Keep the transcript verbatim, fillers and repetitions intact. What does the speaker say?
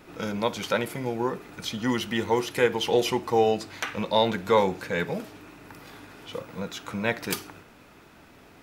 Uh, not just anything will work. It's a U S B host cable, it's also called an on-the-go cable. So let's connect it